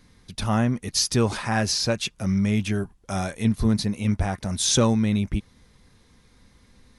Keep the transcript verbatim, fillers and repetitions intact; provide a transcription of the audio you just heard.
time, it still has such a major uh, influence and impact on so many people.